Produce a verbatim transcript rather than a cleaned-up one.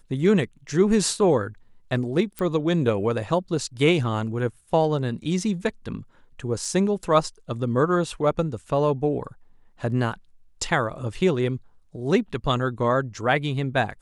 The eunuch drew his sword and leaped for the window where the helpless Gahan would have fallen an easy victim to a single thrust of the murderous weapon the fellow bore, had not Tara of Helium leaped upon her guard, dragging him back.